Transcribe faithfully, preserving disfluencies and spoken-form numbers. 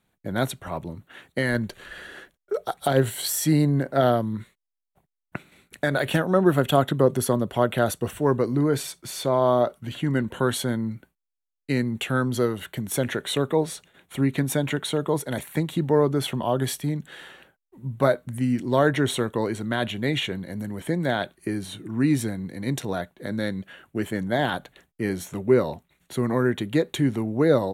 and that's a problem. And I've seen, um, and I can't remember if I've talked about this on the podcast before, but Lewis saw the human person in terms of concentric circles, three concentric circles. And I think he borrowed this from Augustine, but the larger circle is imagination. And then within that is reason and intellect. And then within that is the will. So in order to get to the will,